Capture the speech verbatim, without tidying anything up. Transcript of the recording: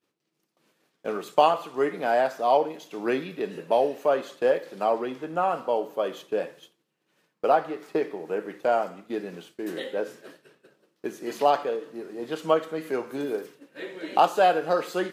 In responsive reading, I ask the audience to read in the bold-faced text, and I'll read the non-bold-faced text. But I get tickled every time you get in the Spirit. That's it's, it's like a. It just makes me feel good. I sat in her seat